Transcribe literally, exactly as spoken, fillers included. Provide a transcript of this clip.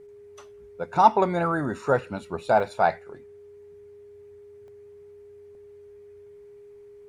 The complimentary refreshments were satisfactory.